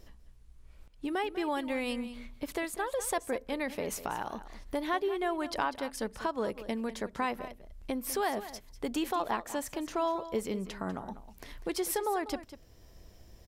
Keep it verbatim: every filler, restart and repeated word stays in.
You might be wondering, if there's not a separate interface file, then how do you know which objects are public and which are private? In Swift, the default access control is internal, which is similar to